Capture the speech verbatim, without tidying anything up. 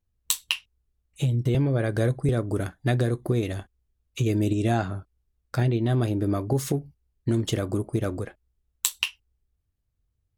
Ente y'amabara garikwiragura n'agarikwera eyemereire aha kandi eine amahembe magufu n'omukira gurikwiragura.